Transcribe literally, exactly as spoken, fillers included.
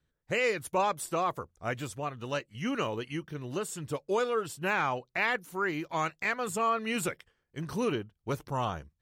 Hey, it's Bob Stauffer. I just wanted to let you know that you can listen to Oilers Now ad-free on Amazon Music, included with Prime.